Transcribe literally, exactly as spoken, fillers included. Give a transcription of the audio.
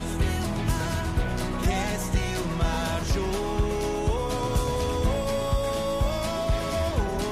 kezdi már zsó.